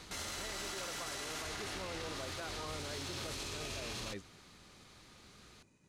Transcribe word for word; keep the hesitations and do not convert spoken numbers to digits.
Hey, what do you want to buy? You want to buy this one? You want to buy that one? Right? You just buy